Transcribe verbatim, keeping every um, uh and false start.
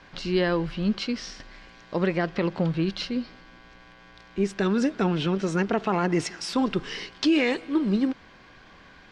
Bom dia, ouvintes. Obrigado pelo convite. Estamos, então, juntas, né, para falar desse assunto que é, no mínimo,